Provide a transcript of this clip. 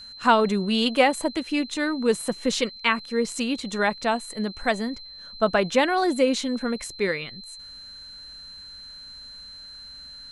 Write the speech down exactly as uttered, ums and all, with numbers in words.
How do we guess at the future with sufficient accuracy to direct us in the present, but by generalization from experience?